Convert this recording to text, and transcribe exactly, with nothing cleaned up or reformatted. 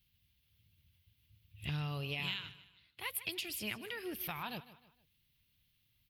Oh, yeah. Yeah. That's interesting. I wonder who thought of